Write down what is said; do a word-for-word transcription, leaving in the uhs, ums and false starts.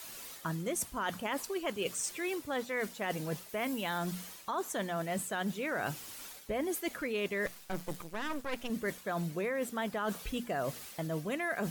On this podcast, we had the extreme pleasure of chatting with Ben Young, also known as Sanjira. Ben is the creator of the groundbreaking brick film Where Is My Dog Pico, and the winner of